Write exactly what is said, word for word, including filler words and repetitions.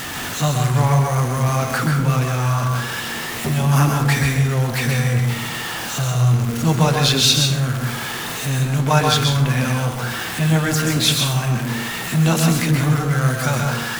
So the rah rah rah, kumbaya, you know, I'm okay, you're okay. Um, nobody's a sinner, and nobody's going to hell, and everything's fine, and nothing can hurt America.